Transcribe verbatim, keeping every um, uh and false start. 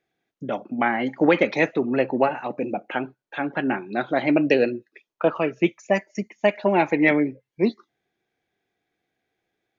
ดอกไม้กูว่าอย่าแค่ซุ้มเลยกูว่าเอาเป็นแบบทั้งทั้งผนังนะแล้วให้มันเดินค่อยๆซิกแซกซิกแซกเข้ามาเป็นไงมึงเฮ้ย